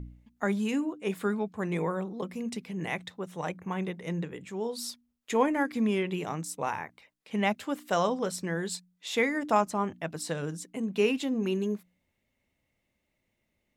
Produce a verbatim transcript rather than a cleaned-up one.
Are you a frugalpreneur looking to connect with like-minded individuals? Join our community on Slack, connect with fellow listeners, share your thoughts on episodes, engage in meaningful